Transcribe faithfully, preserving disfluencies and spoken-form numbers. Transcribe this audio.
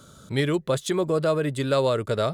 మీరు పశ్చిమ గోదావరి జిల్లా వారు కదా?